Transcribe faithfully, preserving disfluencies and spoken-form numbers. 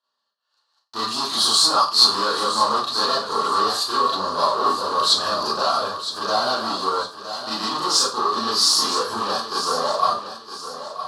Det gick ju så snabbt så vi, jag, man var inte beredd på det. Det var efteråt man bara, oj, vad var det som hände där? För där hade vi ju, vi ville visa på, vi ville se hur lätt det var att